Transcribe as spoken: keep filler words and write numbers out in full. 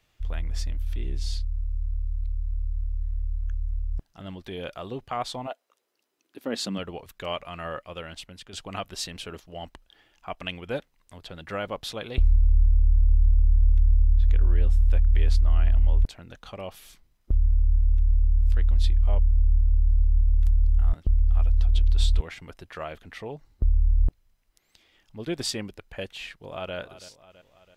playing the same phase. And then we'll do a, a low pass on it. Very similar to what we've got on our other instruments, because we're going to have the same sort of womp happening with it. I'll turn the drive up slightly. Just get a real thick bass now, and we'll turn the cutoff frequency up and add a touch of distortion with the drive control. And we'll do the same with the pitch. We'll add a, add a, add a, add a